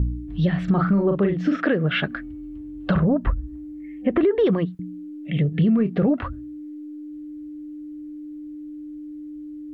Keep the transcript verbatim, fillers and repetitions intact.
Я смахнула пыльцу с крылышек. Труп? Это любимый. Любимый труп?